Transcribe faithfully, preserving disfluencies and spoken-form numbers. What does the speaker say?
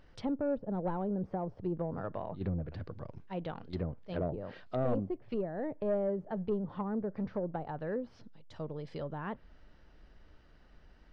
tempers and allowing themselves to be vulnerable. You don't have a temper problem. I don't. You don't. Thank at you. All. Um, Basic fear is of being harmed or controlled by others. I totally feel that.